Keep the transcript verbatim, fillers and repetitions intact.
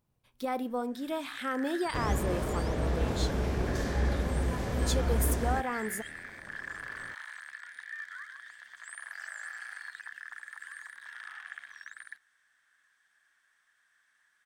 گریبانگیر همه اعضای خانواده‌اش. چه بسیار انز